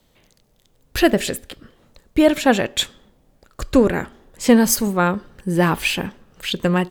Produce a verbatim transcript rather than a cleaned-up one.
Przede wszystkim, pierwsza rzecz, która się nasuwa zawsze przy temacie